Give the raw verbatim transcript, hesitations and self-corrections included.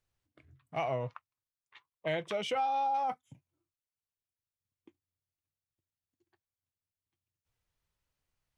Uh-oh. It's a shark!